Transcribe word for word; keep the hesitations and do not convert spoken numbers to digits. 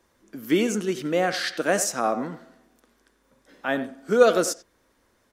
wesentlich mehr Stress haben, ein höheres